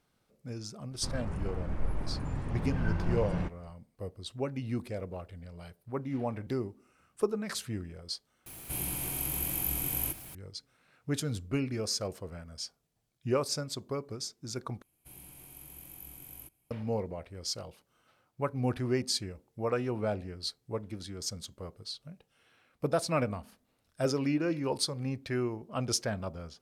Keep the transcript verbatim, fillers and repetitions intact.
is understand your own purpose. Begin with your uh, purpose. What do you care about in your life? What do you want to do for the next few years? years? Which means build your self-awareness. Your sense of purpose is a comp- more about yourself. What motivates you? What are your values? What gives you a sense of purpose, right? But that's not enough. As a leader, you also need to understand others.